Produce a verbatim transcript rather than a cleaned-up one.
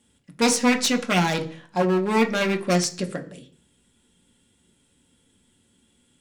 If this hurts your pride, I will word my request differently.